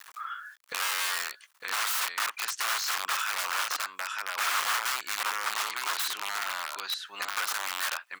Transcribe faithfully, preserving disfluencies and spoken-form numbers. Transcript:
eh, este, ¿qué estamos en Baja La Brasa? En Baja La Brasa, y yo lo vi, pues una, pues una empresa minera.